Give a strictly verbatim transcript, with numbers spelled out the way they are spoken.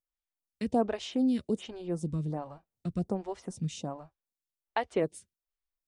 Это обращение очень ее забавляло, а потом вовсе смущало. «Отец!»